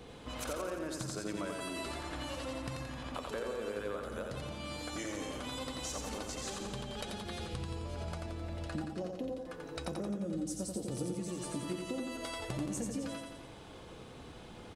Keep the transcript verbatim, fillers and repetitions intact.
Второе место занимает Ливия. А первое Ереван, да? Не, Сан-Франциско. На плато, обрамленном с востока Зангезурским хребтом, на высоте